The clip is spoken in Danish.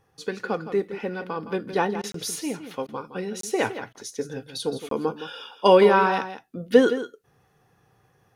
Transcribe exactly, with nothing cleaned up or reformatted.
velkommen, det handler bare om, hvem jeg ligesom ser for mig. Og jeg ser faktisk den her person for mig. Og jeg ved